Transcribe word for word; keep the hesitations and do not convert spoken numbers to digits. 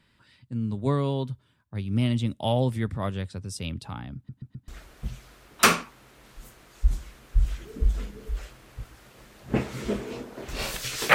in the world? Are you managing all of your projects at the same time?